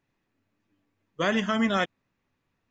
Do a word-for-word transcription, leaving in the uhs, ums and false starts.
ولی همین